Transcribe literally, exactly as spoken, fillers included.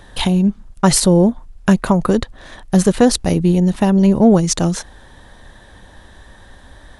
came, I saw, I conquered, as the first baby in the family always does.